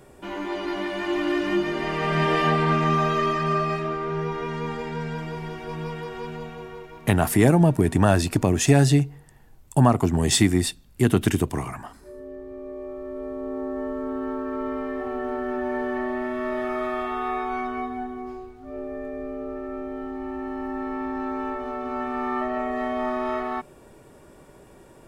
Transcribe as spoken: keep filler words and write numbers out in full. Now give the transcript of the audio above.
Ένα αφιέρωμα που ετοιμάζει και παρουσιάζει ο Μάρκος Μωυσίδης για το τρίτο πρόγραμμα.